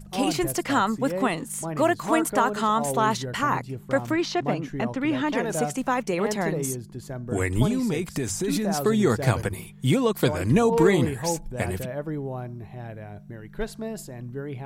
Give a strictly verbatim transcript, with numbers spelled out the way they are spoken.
Vacations to come with Quince. Go to quince.com slash pack for free shipping and three sixty-five day returns. When you make decisions for your company, you look for the no-brainers. And if everyone had a Merry Christmas and very happy